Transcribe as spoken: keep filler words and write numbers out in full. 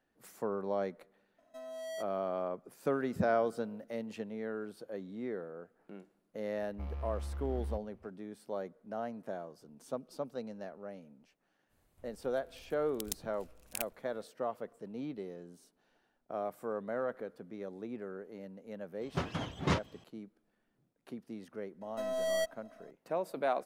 for like uh, thirty thousand engineers a year, mm. and our schools only produce like nine thousand, some, something in that range. And so that shows how, how catastrophic the need is uh, for America to be a leader in innovation. We have to keep keep these great minds in our country. Tell us about